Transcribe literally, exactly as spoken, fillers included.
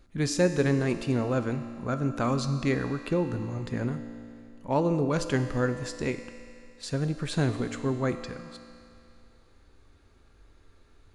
It is said that in nineteen eleven, eleven thousand deer were killed in Montana, all in the western part of the state, seventy percent of which were whitetails.